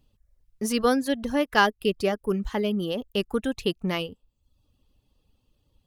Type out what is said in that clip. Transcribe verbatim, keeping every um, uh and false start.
জীৱনযুদ্ধই কাক কেতিয়া কোনফালে নিয়ে একোটো ঠিক নাই